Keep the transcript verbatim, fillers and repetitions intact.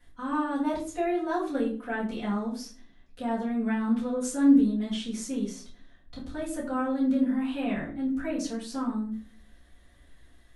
Ah, that is very lovely!" cried the Elves, gathering round little Sunbeam as she ceased, to place a garland in her hair and praise her song.